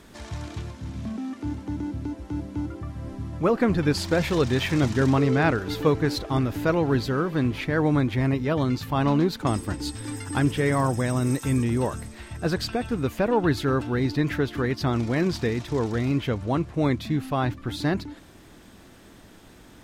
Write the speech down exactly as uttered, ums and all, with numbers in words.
Welcome to this special edition of Your Money Matters, focused on the Federal Reserve and Chairwoman Janet Yellen's final news conference. I'm J R. Whalen in New York. As expected, the Federal Reserve raised interest rates on Wednesday to a range of one point two five percent